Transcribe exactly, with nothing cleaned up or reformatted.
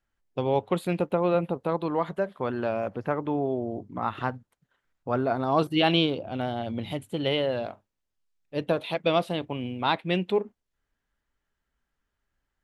طب هو الكورس اللي انت بتاخده ده انت بتاخده لوحدك ولا بتاخده مع حد؟ ولا انا قصدي يعني انا من حتة اللي هي انت بتحب مثلا يكون معاك منتور.